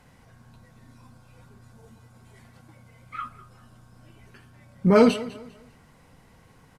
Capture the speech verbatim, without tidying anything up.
Most